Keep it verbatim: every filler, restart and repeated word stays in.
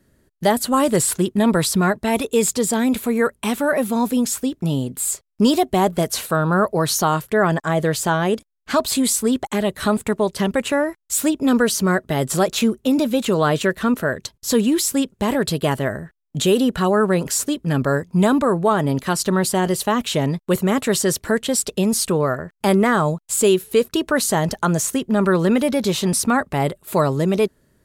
That's why the Sleep Number Smart Bed is designed for your ever-evolving sleep needs. Need a bed that's firmer or softer on either side? Helps you sleep at a comfortable temperature? Sleep Number Smart Beds let you individualize your comfort, so you sleep better together. J D Power ranks Sleep Number number one in customer satisfaction with mattresses purchased in-store. And now, save fifty percent on the Sleep Number Limited Edition Smart Bed for a limited